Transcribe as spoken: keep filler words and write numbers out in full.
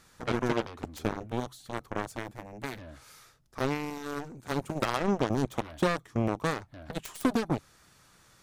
결국은 그쵸. 무역수지가 돌아서야 되는데 네. 다행히 좀 나은 거는 적자 네. 규모가 네. 아주 축소되고 있다.